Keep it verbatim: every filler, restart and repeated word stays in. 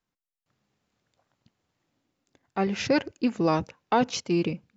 алишер и влад а четыре